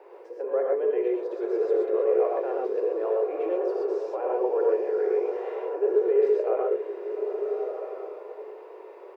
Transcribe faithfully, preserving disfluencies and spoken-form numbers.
and recommendations to assess fertility outcomes in male patients with spinal cord injury. And this is based out of